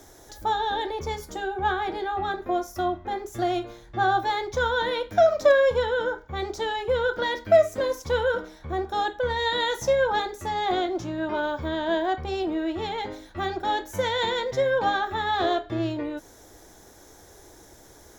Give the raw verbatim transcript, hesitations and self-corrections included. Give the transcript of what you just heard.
What fun it is to ride in a one-horse open sleigh. Love and joy come to you, and to you glad Christmas too. And God bless you and send you a happy new year. And God send you a happy new year.